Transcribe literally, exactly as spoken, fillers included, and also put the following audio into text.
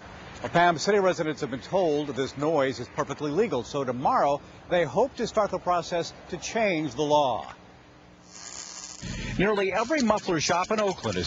Well, Pam, city residents have been told this noise is perfectly legal, so tomorrow they hope to start the process to change the law. Nearly every muffler shop in Oakland is